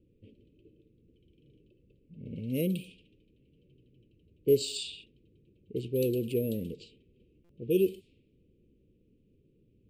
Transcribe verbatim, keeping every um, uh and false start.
And this is where we'll join it. I did it.